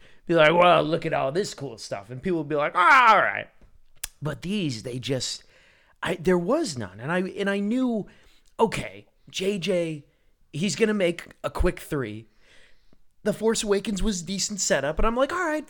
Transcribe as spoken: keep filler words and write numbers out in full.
be like, well, look at all this cool stuff. And people will be like, oh, all right. But these, they just, I there was none. And I and I knew, okay, J J, he's going to make a quick three. The Force Awakens was decent setup. And I'm like, all right,